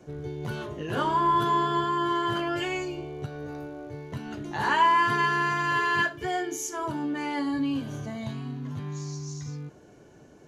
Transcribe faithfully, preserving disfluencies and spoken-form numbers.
Lonely, I've been so many things.